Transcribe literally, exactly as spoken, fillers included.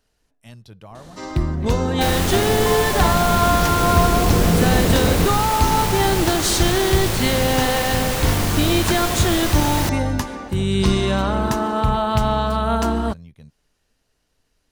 And to Darwin. 我也知道，在这多变的世界，你将是不变的爱。